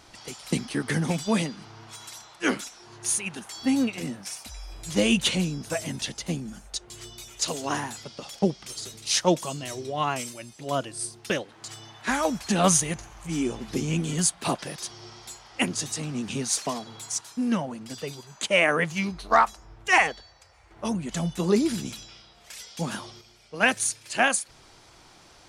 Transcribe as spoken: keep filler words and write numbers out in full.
They think you're gonna win. See, the thing is, they came for entertainment. To laugh at the hopeless and choke on their wine when blood is spilt. How does it feel being his puppet? Entertaining his followers, knowing that they wouldn't care if you dropped dead. Oh, you don't believe me? Well, let's test